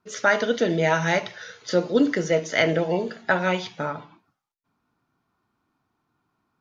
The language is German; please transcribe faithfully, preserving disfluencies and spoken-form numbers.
Zweidrittelmehrheit zur Grundgesetzänderung erreichbar.